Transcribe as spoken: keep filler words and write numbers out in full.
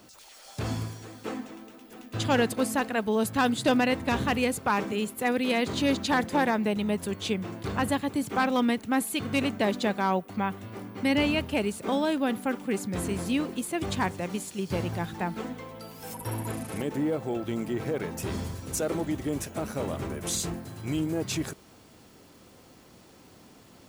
ჩხოროწყუს საკრებულოს თავმჯდომარედ გახარიას პარტიის წევრი აირჩიეს ჩართვა რამდენიმე წუთში. ყაზახეთის პარლამენტმა სიკვდილით დასჯა გააუქმა. მერაია ქერის All I Want for Christmas is You ისევ ჩარტების ლიდერი გახდა. მედია ჰოლდინგი ჰერეთი წარმოგიდგენთ ახალ ამბებს. ნინა ჩიხ